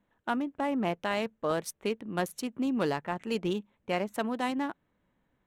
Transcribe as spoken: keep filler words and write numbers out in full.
અમિતભાઈ મહેતાએ પર સ્થિત મસ્જિદની મુલાકાત લીધી ત્યારે સમુદાયના